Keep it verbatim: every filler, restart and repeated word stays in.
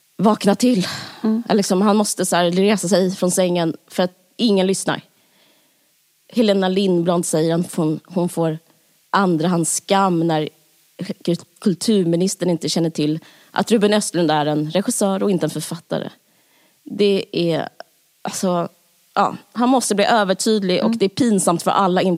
vakna till. Mm. Liksom, han måste så här, resa sig från sängen för att ingen lyssnar. Helena Lindblad säger att hon, hon får andrahands skam när kulturministern inte känner till att Ruben Östlund är en regissör och inte en författare. Det är, alltså, ja, han måste bli övertydlig mm. och det är pinsamt för alla,